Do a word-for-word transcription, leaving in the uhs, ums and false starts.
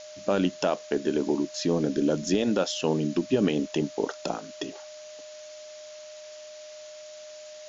Le principali tappe dell'evoluzione dell'azienda sono indubbiamente importanti.